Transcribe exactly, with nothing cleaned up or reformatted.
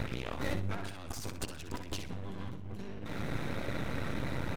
me off. Okay. It's a pleasure. Thank you.